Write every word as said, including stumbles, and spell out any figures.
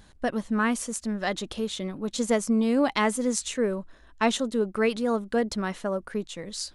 But with my system of education, which is as new as it is true, I shall do a great deal of good to my fellow creatures.